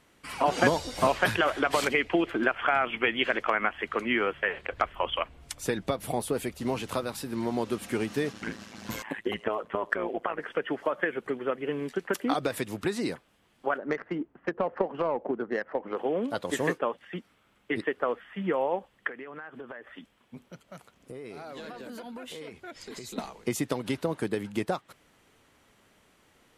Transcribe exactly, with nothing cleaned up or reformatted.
En fait, bon. en fait la, la bonne réponse, la phrase, je vais dire, elle est quand même assez connue, c'est le pape François. C'est le pape François, effectivement, j'ai traversé des moments d'obscurité. Et tant, tant qu'on parle d'expression française, je peux vous en dire une toute petite? Ah bah faites-vous plaisir. Voilà, merci. C'est en forgeant qu'on devient forgeron. Attention. Et c'est en, si, et et... c'est en sciant que Léonard de Vinci. Et, ah, ouais, on va vous embaucher. Et, c'est et, c'est en guettant que David Guetta.